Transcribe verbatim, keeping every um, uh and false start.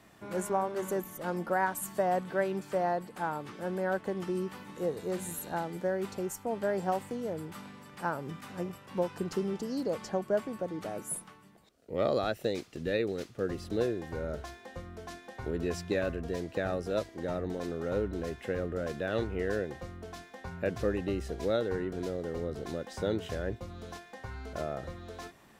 As long as it's um, grass-fed, grain-fed, um, American beef it is um, very tasteful, very healthy, and um, I will continue to eat it. Hope everybody does. Well, I think today went pretty smooth. Uh, we just gathered them cows up and got them on the road, and they trailed right down here and had pretty decent weather, even though there wasn't much sunshine. Uh,